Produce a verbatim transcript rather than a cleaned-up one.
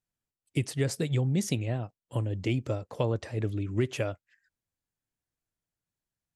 It's just that you're missing out on a deeper, qualitatively richer